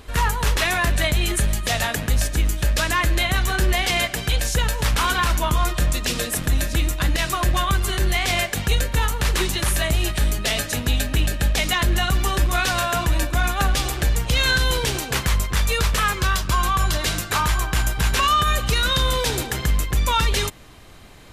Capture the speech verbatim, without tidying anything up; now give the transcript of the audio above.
There are days that I've missed you, but I never let it show. All I want to do is please you. I never want to let you go. You just say that you need me, and our love will grow and grow. You, you are my all in all. For you, for you.